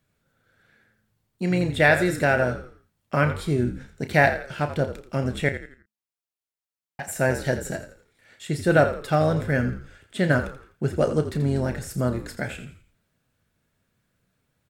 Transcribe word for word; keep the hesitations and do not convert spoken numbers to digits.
You mean Jazzy's got a... On cue, the cat hopped up on the chair. Cat-sized headset. She stood up, tall and prim, chin up, with what looked to me like a smug expression.